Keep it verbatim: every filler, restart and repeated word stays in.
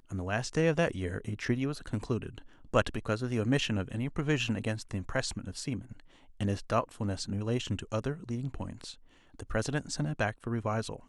On the last day of that year a treaty was concluded, but because of the omission of any provision against the impressment of seamen, and its doubtfulness in relation to other leading points, the President sent it back for revisal.